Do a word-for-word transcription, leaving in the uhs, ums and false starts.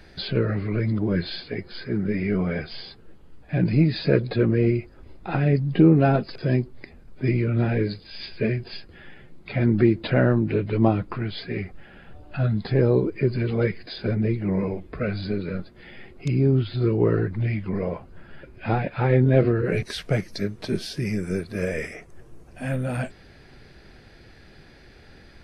professor of linguistics in the U S, and he said to me, I do not think the United States can be termed a democracy until it elects a Negro president. He used the word Negro. I, I never expected to see the day. And I